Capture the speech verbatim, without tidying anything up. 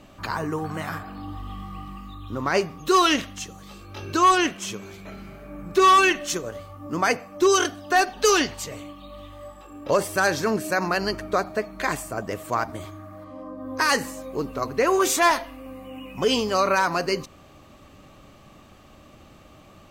ca lumea numai dulciuri, dulciuri, dulciuri, numai turtă dulce. O să ajung să mănânc toată casa de foame. Azi un toc de ușă, mâine o ramă de